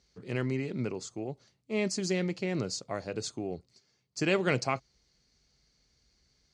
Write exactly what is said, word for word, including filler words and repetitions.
Intermediate and Middle School, and Suzanne McCandless, our head of school. Today we're going to talk